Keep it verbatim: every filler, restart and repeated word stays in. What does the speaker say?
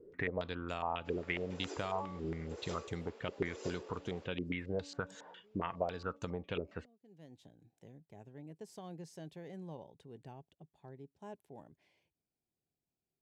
tema della, della vendita, mi ti ho anche imbeccato io sulle opportunità di business, ma vale esattamente la stessa. Convention. They're gathering at the Tsongas Center in Lowell to adopt a party platform.